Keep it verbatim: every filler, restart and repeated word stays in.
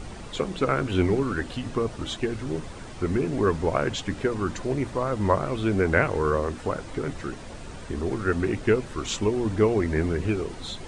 Sometimes, in order to keep up the schedule, the men were obliged to cover twenty-five miles in an hour on flat country in order to make up for slower going in the hills.